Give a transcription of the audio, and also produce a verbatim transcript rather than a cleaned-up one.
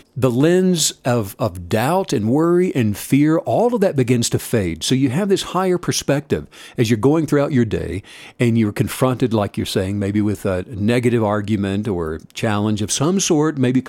the lens of, of doubt and worry and fear, all of that begins to fade. So you have this higher perspective as you're going throughout your day and you're confronted, like you're saying, maybe with a negative argument or challenge of some sort, maybe